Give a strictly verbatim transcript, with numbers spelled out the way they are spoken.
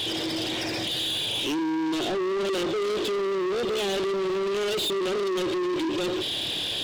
إن أول بيت وضع للناس للذي ببكة